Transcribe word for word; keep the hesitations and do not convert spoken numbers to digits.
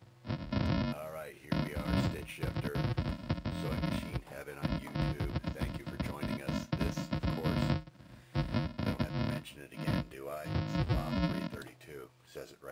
Alright, here we are, Stitch Shifter, Sewing Machine Heaven on YouTube. Thank you for joining us. This, of course, I don't have to mention it again, do I? It's the Loft three thirty-two. It says it right